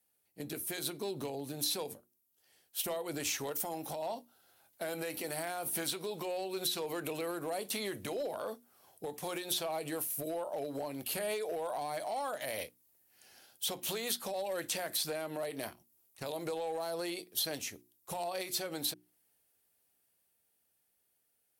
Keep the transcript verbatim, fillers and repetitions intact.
into physical gold and silver. Start with a short phone call, and they can have physical gold and silver delivered right to your door or put inside your four oh one k or I R A. So please call or text them right now. Tell them Bill O'Reilly sent you. Call eight seven seven